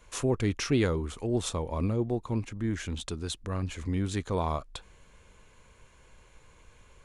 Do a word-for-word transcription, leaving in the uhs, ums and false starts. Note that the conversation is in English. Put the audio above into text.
Forte trios also are noble contributions to this branch of musical art.